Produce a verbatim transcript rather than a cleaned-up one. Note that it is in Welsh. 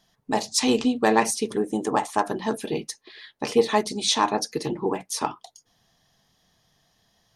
Mae'r teulu welais ti flwyddyn ddiwethaf yn hyfryd, felly rhaid i ni siarad gyda nhw eto.